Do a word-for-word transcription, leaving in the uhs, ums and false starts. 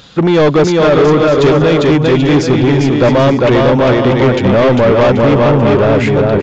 સત્તરમી ઓગસ્ટના રોજ ચેન્નઈથી દિલ્હી સુધીની તમામ ટ્રેનોમાં ટિકિટ ન મળવાથી હું નિરાશ હતો.